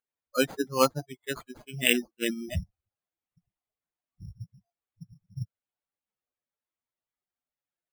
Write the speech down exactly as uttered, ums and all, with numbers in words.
और इससे थोड़ा सा फीचर स्विचिंग है इस गेम में।